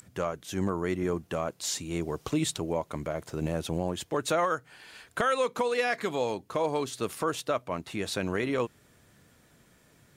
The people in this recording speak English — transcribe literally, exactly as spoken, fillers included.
dot zoomer radio dot c a. We're pleased to welcome back to the Naz and Wally Sports Hour Carlo Colaiacovo, co-host of First Up on T S N Radio.